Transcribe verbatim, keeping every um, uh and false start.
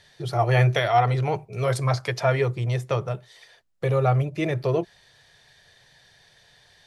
O sea, obviamente ahora mismo no es más que Xavi o que Iniesta o tal, pero Lamine tiene todo